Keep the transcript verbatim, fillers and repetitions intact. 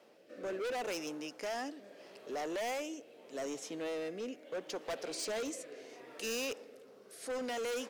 Volver a reivindicar la ley, la diecinueve mil ochocientos cuarenta y seis, que fue una ley